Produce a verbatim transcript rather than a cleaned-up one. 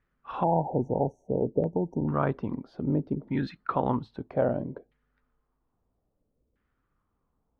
Hall has also dabbled in writing, submitting music columns to Kerrang!